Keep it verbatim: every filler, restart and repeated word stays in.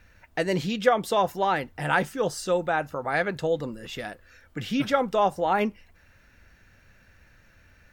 And then he jumps offline, and I feel so bad for him. I haven't told him this yet, but he jumped offline.